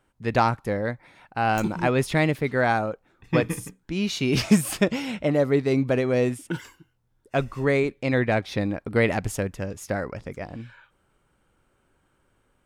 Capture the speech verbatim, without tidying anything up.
the doctor, um, I was trying to figure out what species and everything, but it was a great introduction, a great episode to start with again.